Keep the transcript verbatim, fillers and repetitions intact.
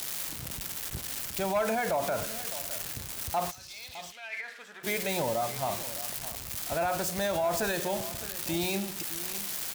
कि वर्ड है डॉटर। अब इसमें आई गेस कुछ रिपीट नहीं हो रहा। हाँ, अगर आप इसमें गौर से देखो, तीन